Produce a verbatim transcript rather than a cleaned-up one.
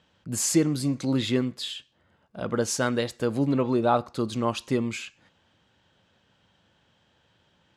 de sermos inteligentes, abraçando esta vulnerabilidade que todos nós temos